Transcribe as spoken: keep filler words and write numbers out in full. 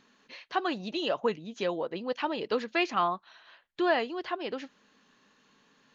他们一定也会理解我的，因为他们也都是非常对，因为他们也都是